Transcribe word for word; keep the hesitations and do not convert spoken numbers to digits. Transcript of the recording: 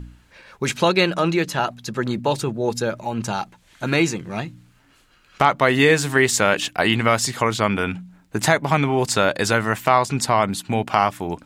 which plug in under your tap to bring you bottled water on tap. Amazing, right? Backed by years of research at University College London, the tech behind the water is over a thousand times more powerful